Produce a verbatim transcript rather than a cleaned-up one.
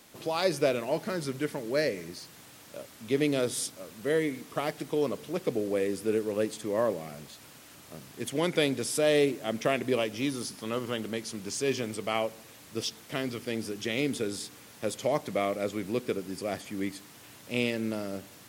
applies that in all kinds of different ways, uh, giving us uh, very practical and applicable ways that it relates to our lives. Uh, it's one thing to say, I'm trying to be like Jesus. It's another thing to make some decisions about the kinds of things that James has, has talked about as we've looked at it these last few weeks. And uh,